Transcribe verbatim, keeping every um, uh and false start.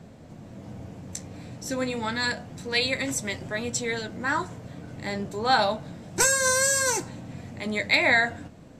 So when you want to play your instrument, bring it to your mouth and blow, and your air